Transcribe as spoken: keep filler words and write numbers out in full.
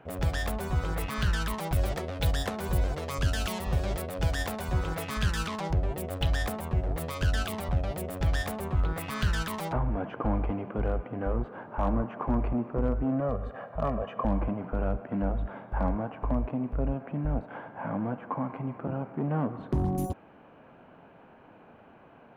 How much corn can you put up your nose? How much corn can you put up your nose? How much corn can you put up your nose? How much corn can you put up your nose? How much corn can you put up your nose?